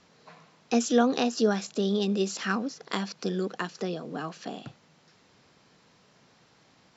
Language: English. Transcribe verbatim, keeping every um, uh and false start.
As long as you are staying in this house, I have to look after your welfare.